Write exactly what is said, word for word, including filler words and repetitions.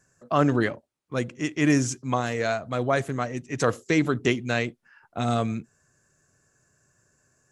unreal. Like it, it is my, uh, my wife and my, it, it's our favorite date night. Um,